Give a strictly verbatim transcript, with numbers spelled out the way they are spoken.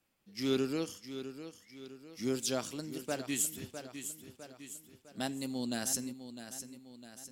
Görürük, görürük, görürük, görcaqlın bir düzdür. Mən nümunəsin,